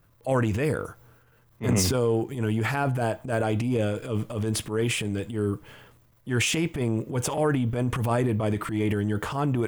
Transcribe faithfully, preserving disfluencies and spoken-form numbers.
already there. Mm-hmm. And so, you know, you have that, that idea of, of inspiration that you're, you're shaping what's already been provided by the creator, and your conduit